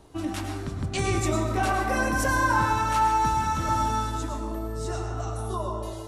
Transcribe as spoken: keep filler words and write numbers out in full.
依旧高歌唱。